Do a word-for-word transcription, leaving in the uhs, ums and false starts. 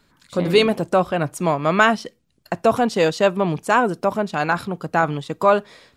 כותבים את התוכן עצמו, ממש התוכן שיושב במוצר זה תוכן שאנחנו כתבנו, שכל